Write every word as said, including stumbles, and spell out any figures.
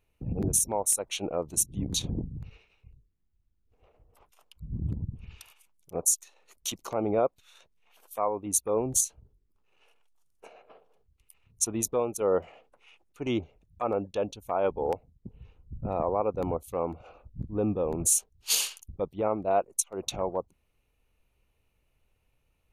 in this small section of this butte. Let's keep climbing up, follow these bones. So these bones are pretty unidentifiable. Uh, a lot of them are from limb bones, but beyond that, it's hard to tell what